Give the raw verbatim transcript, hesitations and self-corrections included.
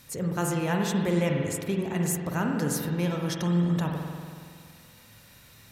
im brasilianischen Belém ist wegen eines Brandes für mehrere Stunden unterbrochen.